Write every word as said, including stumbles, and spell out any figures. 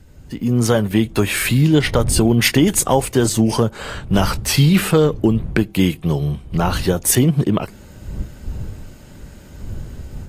ihn seinen Weg durch viele Stationen, stets auf der Suche nach Tiefe und Begegnung. Nach Jahrzehnten im Ak